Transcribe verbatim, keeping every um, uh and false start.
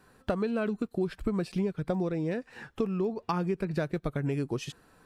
तमिलनाडु के कोस्ट पे मछलियाँ ख़त्म हो रही हैं तो लोग आगे तक जाके पकड़ने की कोशिश